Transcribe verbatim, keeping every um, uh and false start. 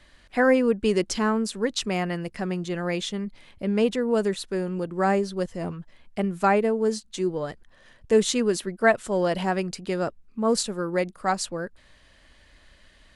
Harry would be the town's rich man in the coming generation, and Major Witherspoon would rise with him, and Vida was jubilant, though she was regretful at having to give up most of her Red Cross work.